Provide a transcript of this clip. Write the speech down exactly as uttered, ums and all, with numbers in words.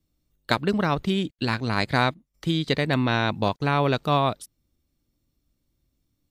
กับเรื่องราวที่หลากหลายครับที่จะได้นำมาบอกเล่าแล้วก็